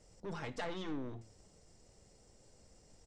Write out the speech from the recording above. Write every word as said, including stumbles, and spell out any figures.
กูหายใจอยู่